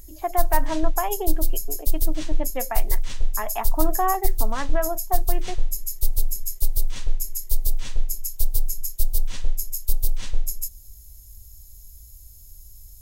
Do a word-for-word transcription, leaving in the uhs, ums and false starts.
ইচ্ছাটা প্রাধান্য পায়, কিন্তু কিছু কিছু ক্ষেত্রে পায় না। আর এখনকার সমাজ ব্যবস্থার পরিপ্রেক্ষিতে